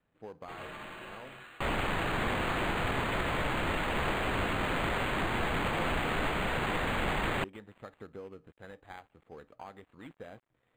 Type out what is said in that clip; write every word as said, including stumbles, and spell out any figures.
for buy now. Begin to trucks are billed as the Senate passed before its August recess.